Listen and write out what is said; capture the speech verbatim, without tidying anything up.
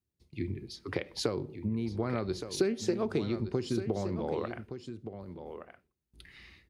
You can do this. Okay, so you need one okay. other. So you say, okay, you can push this bowling ball around. Push this bowling ball around.